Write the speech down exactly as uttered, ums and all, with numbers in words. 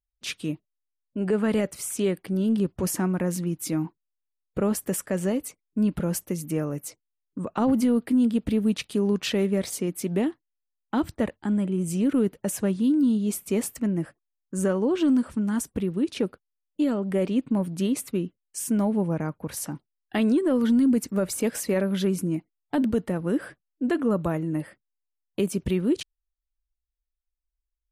Говорят все книги по саморазвитию. Просто сказать, не просто сделать. В аудиокниге «Привычки. Лучшая версия тебя» автор анализирует освоение естественных, заложенных в нас привычек и алгоритмов действий с нового ракурса. Они должны быть во всех сферах жизни, от бытовых до глобальных. Эти привычки